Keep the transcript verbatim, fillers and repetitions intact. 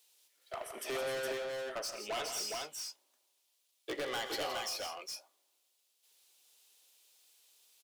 Jonathan Taylor, Carson Wentz, Wentz. Big Mac Jones.